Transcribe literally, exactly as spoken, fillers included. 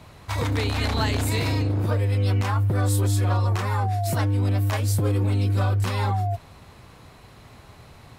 for being lazy. Put it in your mouth, girl, switch it all around. Slap you in the face with it when you go down.